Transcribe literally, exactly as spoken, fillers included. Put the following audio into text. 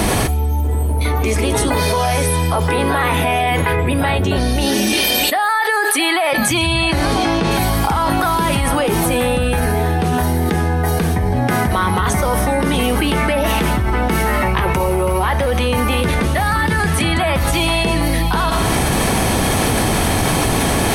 These little voice up in my head, reminding me, don't do till eighteen. Ọkọ is waiting. Mama sọ fún mi wípé àbọ̀rọ̀ adòdìndín.